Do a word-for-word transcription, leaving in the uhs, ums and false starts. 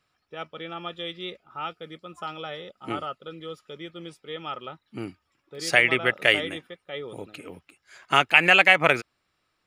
त्या परिणामाच्या ऐवजी हा कधी पण चांगला आहे. हा रात्रंदिवस कधी तुम्ही स्प्रे मारला तरी साईड इफेक्ट काही साईड इफेक्ट काही होत नाही. Okay okay. हा कांद्याला काय फरक